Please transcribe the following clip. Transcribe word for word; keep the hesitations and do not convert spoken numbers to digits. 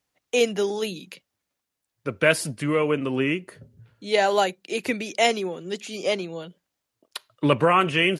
in the league. The best duo in the league? Yeah, like, it can be anyone, literally anyone. LeBron James